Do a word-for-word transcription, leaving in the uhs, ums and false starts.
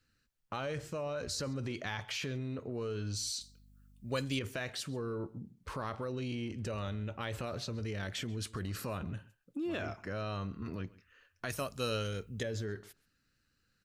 I thought some of the action was, when the effects were properly done, I thought some of the action was pretty fun. Yeah. Like, um, like I thought the desert